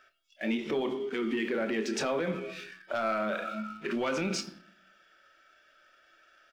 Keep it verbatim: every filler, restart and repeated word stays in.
and he thought it would be a good idea to tell them. Uh, it wasn't.